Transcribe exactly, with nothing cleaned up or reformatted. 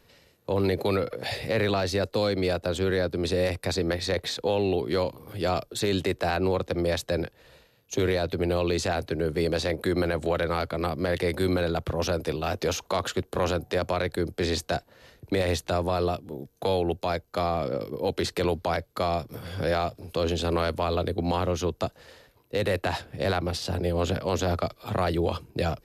on niin kuin erilaisia toimia tämän syrjäytymisen ehkäisemiseksi ollut jo, ja silti tämä nuorten miesten syrjäytyminen on lisääntynyt viimeisen kymmenen vuoden aikana melkein kymmenellä prosentilla. Että jos kaksikymmentä prosenttia parikymppisistä miehistä on vailla koulupaikkaa, opiskelupaikkaa ja toisin sanoen vailla niin kuin mahdollisuutta edetä elämässä, niin on se, on se aika rajua. Ja